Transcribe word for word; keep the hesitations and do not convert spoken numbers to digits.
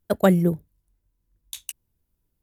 ƙwallo.